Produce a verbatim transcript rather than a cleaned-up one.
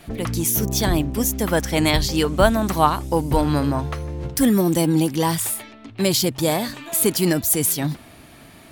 qui soutient et booste votre énergie au bon endroit, au bon moment. Tout le monde aime les glaces, mais chez Pierre, c'est une obsession.